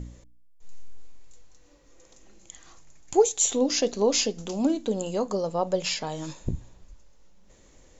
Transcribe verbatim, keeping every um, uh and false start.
пусть слушать лошадь думает у нее голова большая